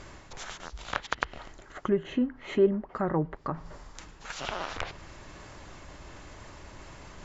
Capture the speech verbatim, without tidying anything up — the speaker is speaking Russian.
включи фильм коробка